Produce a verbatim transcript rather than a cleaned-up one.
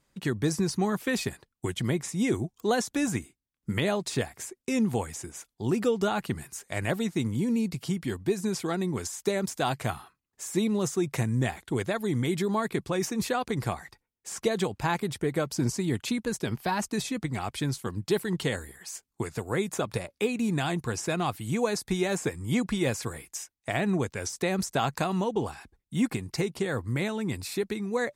Make your business more efficient, which makes you less busy. Mail checks, invoices, legal documents, and everything you need to keep your business running with Stamps dot com. Seamlessly connect with every major marketplace and shopping cart. Schedule package pickups and see your cheapest and fastest shipping options from different carriers, with rates up to eighty-nine percent off U S P S and U P S rates. And with the Stamps dot com mobile app, you can take care of mailing and shipping wherever